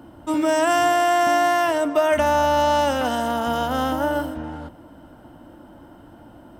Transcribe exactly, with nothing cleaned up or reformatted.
मैं बड़ा